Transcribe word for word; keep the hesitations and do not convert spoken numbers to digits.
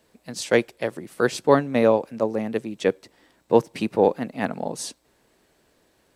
and strike every firstborn male in the land of Egypt, both people and animals.